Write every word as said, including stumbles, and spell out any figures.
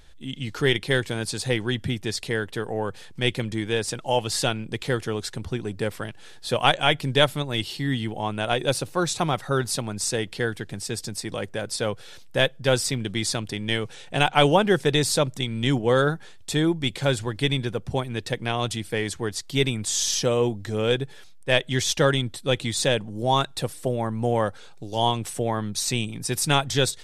you create a character that says, hey, repeat this character or make him do this, and all of a sudden the character looks completely different. So I, I can definitely hear you on that. I, that's the first time I've heard someone say character consistency like that. So that does seem to be something new. And I, I wonder if it is something newer too, because we're getting to the point in the technology phase where it's getting so good that you're starting to, like you said, want to form more long-form scenes. It's not just